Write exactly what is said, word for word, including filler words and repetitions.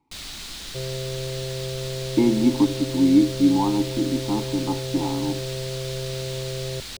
Egli costituì i monaci di San Sebastiano.